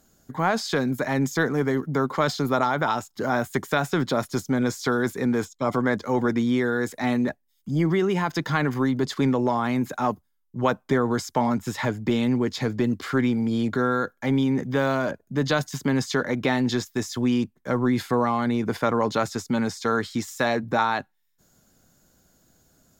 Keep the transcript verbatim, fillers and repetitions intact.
questions, and certainly they, they're questions that I've asked uh, successive justice ministers in this government over the years. And you really have to kind of read between the lines of what their responses have been, which have been pretty meager. I mean, the the justice minister, again, just this week, Arif Virani, the federal justice minister, he said that